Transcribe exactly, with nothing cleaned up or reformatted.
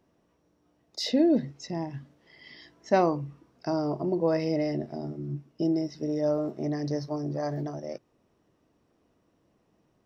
Phew, child. So, uh, I'm going to go ahead and um, end this video, and I just wanted y'all to know that